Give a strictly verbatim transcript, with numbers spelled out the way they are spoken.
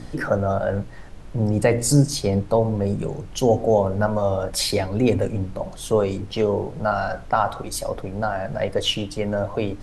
可能你在之前都没有做过那么强烈的运动，所以就那大腿、小腿那那一个区间呢，会